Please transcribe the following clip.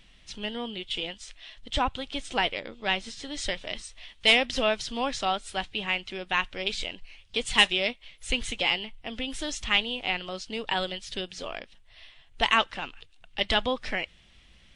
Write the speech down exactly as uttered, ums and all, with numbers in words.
mineral nutrients, the droplet gets lighter, rises to the surface, there absorbs more salts left behind through evaporation, gets heavier, sinks again, and brings those tiny animals new elements to absorb. The outcome, a double current.